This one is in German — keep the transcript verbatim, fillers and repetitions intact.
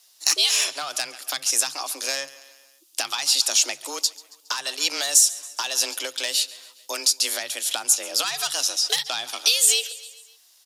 Ja. Na, und dann packe ich die Sachen auf den Grill, dann weiß ich, das schmeckt gut, alle lieben es, alle sind glücklich und die Welt wird pflanzlicher. So einfach ist es. So einfach ist es. Easy.